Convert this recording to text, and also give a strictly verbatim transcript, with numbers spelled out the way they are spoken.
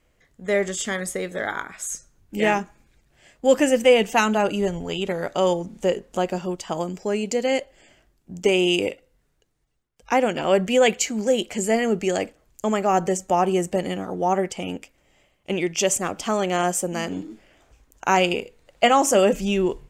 they're just trying to save their ass. Yeah. yeah. Well, because if they had found out even later, oh, that like a hotel employee did it, they, I don't know, it'd be like too late, because then it would be like, oh my God, this body has been in our water tank and you're just now telling us. And then mm-hmm. I, and also if you